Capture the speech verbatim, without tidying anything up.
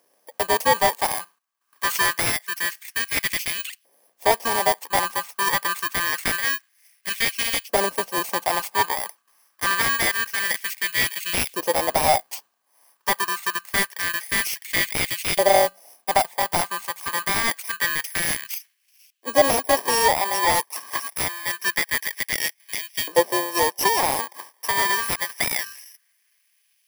Go to a vote center. To see if their suitors speak their positions. Four candidates running for three open seats in the Assembly, and four candidates running for three seats on the school board. And one voting candidate for school board is not seated in the ballot. Deputy City Clerk Andrew Fish says as of yesterday, about four thousand six hundred ballots have been returned. Democracy and the right, and this is your chance to really have a say.